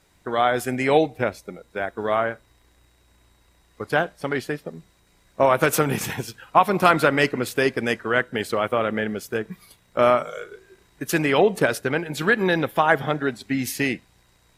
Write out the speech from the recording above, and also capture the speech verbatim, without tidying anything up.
Zechariah is in the Old Testament. Zechariah. What's that? Somebody say something? Oh, I thought somebody says, oftentimes I make a mistake and they correct me, so I thought I made a mistake. Uh, it's in the Old Testament, and it's written in the five hundreds B C.